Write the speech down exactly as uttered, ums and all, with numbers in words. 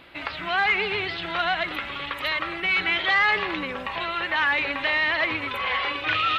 شوي شوي غني لي غني وخد عيني